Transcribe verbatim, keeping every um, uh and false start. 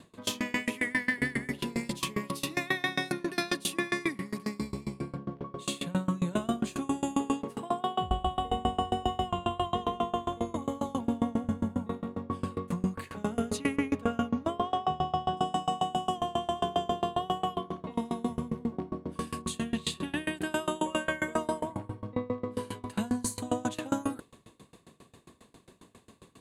至于一之间的距离，想要触碰，不可及的梦，痴痴的温柔，探索成